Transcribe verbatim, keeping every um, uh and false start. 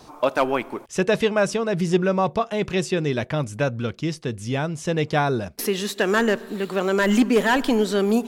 Ottawa écoute. Cette affirmation n'a visiblement pas impressionné la candidate bloquiste Diane Sénécal. C'est justement le, le gouvernement libéral qui nous a mis